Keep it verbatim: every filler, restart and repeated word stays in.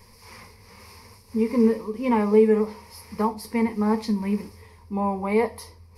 You can, you know, leave it, don't spin it much and leave it more wet.